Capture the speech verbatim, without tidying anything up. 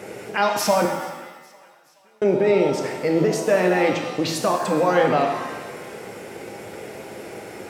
outside of human beings. In this day and age, we start to worry about